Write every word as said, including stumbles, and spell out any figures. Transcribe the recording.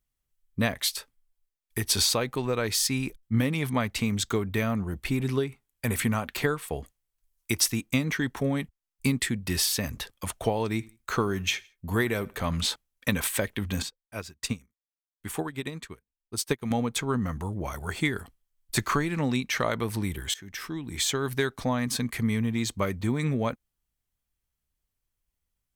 Next, it's a cycle that I see many of my teams go down repeatedly, and if you're not careful, it's the entry point into descent of quality, courage, great outcomes, and effectiveness as a team. Before we get into it, let's take a moment to remember why we're here. To create an elite tribe of leaders who truly serve their clients and communities by doing what